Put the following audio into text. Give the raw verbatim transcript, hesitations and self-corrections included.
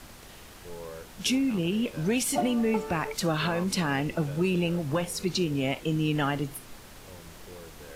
Julie recently moved back to her hometown of Wheeling, West Virginia in the United States.